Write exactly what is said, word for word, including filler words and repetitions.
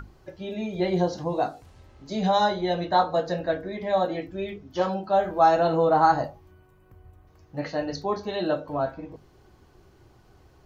अकेली यही हश्र होगा। जी हाँ, ये अमिताभ बच्चन का ट्वीट है और ये ट्वीट जमकर वायरल हो रहा है। नेक्स्ट नाइन स्पोर्ट्स के लिए लव कुमार की रिपोर्ट।